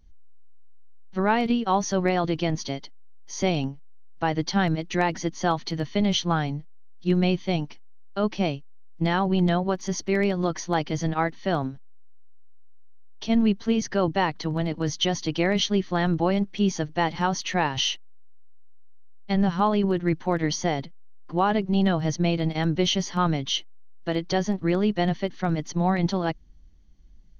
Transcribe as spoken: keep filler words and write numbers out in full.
Variety also railed against it, saying, by the time it drags itself to the finish line, you may think, okay, now we know what Suspiria looks like as an art film. Can we please go back to when it was just a garishly flamboyant piece of Bathouse trash? And the Hollywood Reporter said, Guadagnino has made an ambitious homage, but it doesn't really benefit from its more intellectual